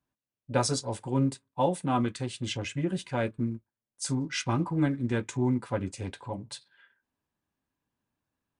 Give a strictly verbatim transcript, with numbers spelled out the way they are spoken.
Dass es aufgrund aufnahmetechnischer Schwierigkeiten zu Schwankungen in der Tonqualität kommt.